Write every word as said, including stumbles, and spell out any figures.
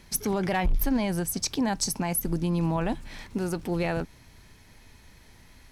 Стова граница не е за всички, над шестнайсет години, моля да заповядат.